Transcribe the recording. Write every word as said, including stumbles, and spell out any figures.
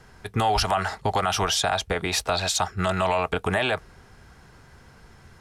nyt nousevan kokonaisuudessa S and P viisisataa noin nolla pilkku neljä